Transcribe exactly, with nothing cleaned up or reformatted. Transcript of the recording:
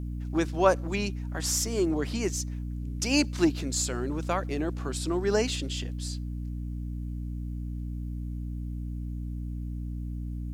with what we are seeing, where he is deeply concerned with our interpersonal relationships.